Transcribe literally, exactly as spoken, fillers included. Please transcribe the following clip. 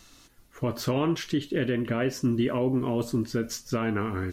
Vor Zorn sticht er den Geißen die Augen aus und setzt seine ein.